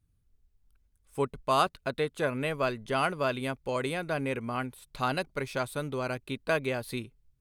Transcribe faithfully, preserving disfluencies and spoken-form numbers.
Footpath ਅਤੇ ਝਰਨੇ ਵੱਲ ਜਾਣ ਵਾਲੀਆਂ ਪੌੜੀਆਂ ਦਾ ਨਿਰਮਾਣ ਸਥਾਨਕ ਪ੍ਰਸ਼ਾਸਨ ਦੁਆਰਾ ਕੀਤਾ ਗਿਆ ਸੀ।